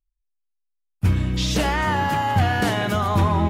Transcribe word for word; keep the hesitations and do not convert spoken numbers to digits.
Shine on.